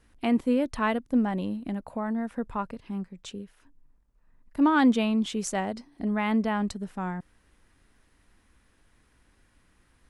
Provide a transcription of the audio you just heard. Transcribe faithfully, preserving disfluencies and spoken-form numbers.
Anthea tied up the money in a corner of her pocket handkerchief. "Come on, Jane," she said, and ran down to the farm.